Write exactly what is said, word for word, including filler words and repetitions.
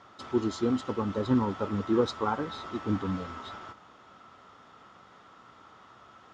Posicions que plantegen alternatives clares i contundents.